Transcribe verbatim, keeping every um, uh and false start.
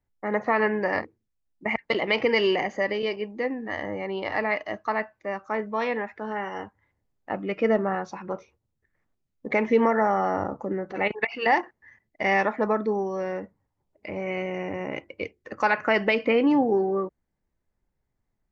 انا فعلا بحب الاماكن الاثريه جدا. آه، يعني قلع- قلعه قايتباي انا رحتها قبل كده مع صاحبتي. وكان في مره كنا طالعين رحله، آه، رحنا برضو آه، قلعه قايتباي تاني.